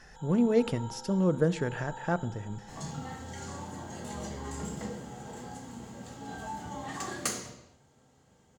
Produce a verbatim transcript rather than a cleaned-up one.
When he awakened, still no adventure had ha- happened to him.